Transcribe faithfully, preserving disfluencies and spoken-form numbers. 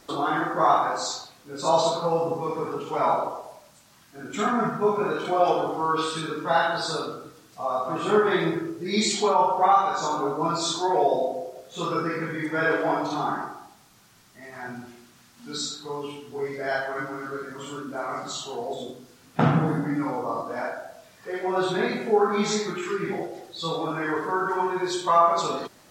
the minor prophets. It's also called the Book of the Twelve. And the term Book of the Twelve refers to the practice of uh, preserving these twelve prophets onto one scroll so that they could be read at one time. And this goes way back when, when everything was written down on the scrolls, and we know about that. It was made for easy retrieval. So when they referred to one of these prophets,